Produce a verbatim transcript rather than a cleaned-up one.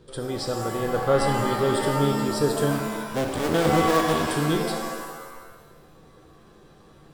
to meet somebody, and the person who he goes to meet, he says to him, now do you know who you're going to meet?